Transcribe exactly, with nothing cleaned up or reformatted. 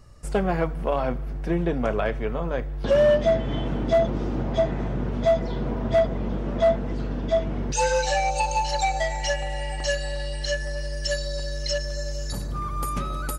This time I have uh, I've thrilled in my life, you know, like.